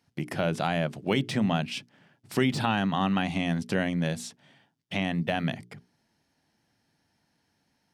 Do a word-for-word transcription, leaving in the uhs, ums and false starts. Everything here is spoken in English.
because I have way too much free time on my hands during this pandemic.